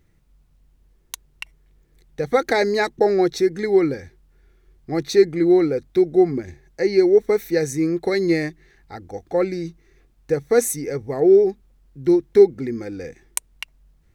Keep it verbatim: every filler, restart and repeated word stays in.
Teƒe kae míakpɔ ŋɔtsegliwo le? Ŋɔtsegliwo le Togo me eye woƒe fiazi ŋkɔe nye Agɔkɔli, teƒe si eʋawo do to gli me le.